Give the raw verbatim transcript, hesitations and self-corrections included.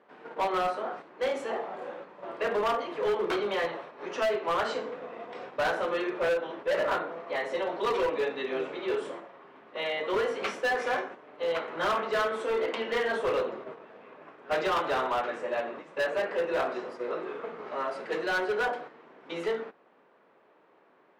Ondan sonra neyse. Ve babam dedi ki oğlum benim yani üç aylık maaşım. Ben sana böyle bir para bulup veremem. Yani seni okula zor gönderiyoruz biliyorsun. E, dolayısıyla istersen e, ne yapacağını söyle, birilerine soralım. Hacı amcam var mesela dedi. İstersen Kadir amcana soralım. Ondan sonra Kadir amca da bizim